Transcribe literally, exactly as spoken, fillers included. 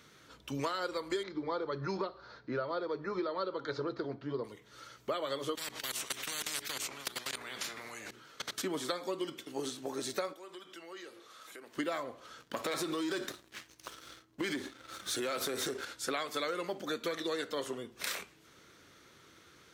Tu madre también, y tu madre para yuca, y la madre para yuca, y la madre para que se preste contigo también. Va, para que no se paso. Sí, porque si estaban cogiendo el, porque, porque si estaban cogiendo el último día, que nos piramos para estar haciendo directa. ¿Viste? Se, se, se, se, la, se la vieron más porque estoy aquí todavía en Estados Unidos.